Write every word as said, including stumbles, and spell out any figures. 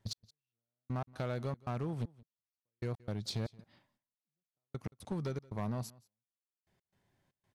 Kalego ma również w swojej ofercie klocków dedykowano